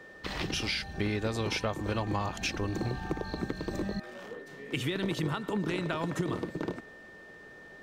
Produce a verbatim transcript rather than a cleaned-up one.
Schon spät, also schlafen wir noch mal acht Stunden. Ich werde mich im Handumdrehen darum kümmern.